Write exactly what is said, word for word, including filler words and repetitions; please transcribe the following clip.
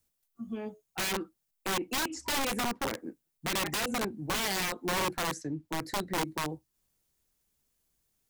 Mm-hmm. Um, and each thing is important, but it doesn't wear out one person or two people